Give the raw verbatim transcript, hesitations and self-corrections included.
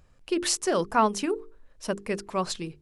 "Keep still, can't you?" said Kit crossly.